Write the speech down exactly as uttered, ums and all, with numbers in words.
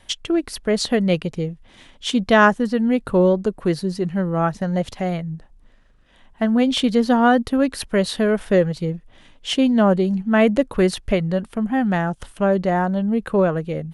To express her negative, she darted and recoiled the quizzes in her right and left hand. And when she desired to express her affirmative, she, nodding, made the quiz pendant from her mouth flow down and recoil again.